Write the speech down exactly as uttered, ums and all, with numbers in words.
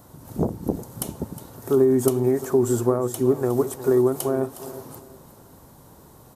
blues on the neutrals as well, so you wouldn't know which blue went where.